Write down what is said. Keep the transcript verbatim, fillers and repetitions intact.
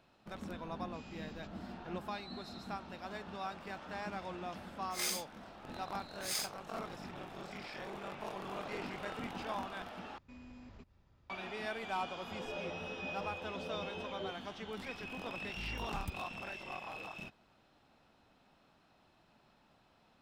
andarsene con la palla al piede e lo fa in questo istante cadendo anche a terra col fallo da parte del Catanzaro che si riconosce un po' con il numero dieci Petriccione. Viene ridato con fischi da parte dello Stato Renzo Barbera. Calcio di punizione c'è tutto perché scivolando ha preso la palla.